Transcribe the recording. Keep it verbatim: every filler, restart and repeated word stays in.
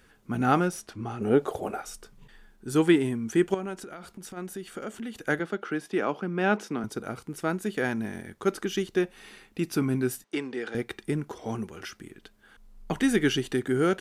Mein Name ist Manuel Kronast. So wie im Februar neunzehnhundertachtundzwanzig veröffentlicht Agatha Christie auch im März neunzehnhundertachtundzwanzig eine Kurzgeschichte, die zumindest indirekt in Cornwall spielt. Auch diese Geschichte gehört